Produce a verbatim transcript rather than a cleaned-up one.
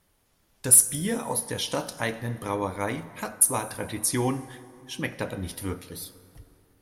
Das Bier aus der stadteigenen Brauerei hat zwar Tradition, schmeckt aber nicht wirklich.